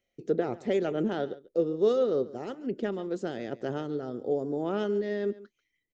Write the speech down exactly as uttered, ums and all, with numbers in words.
där, att hela den här röran kan man väl säga att det handlar om. Och han,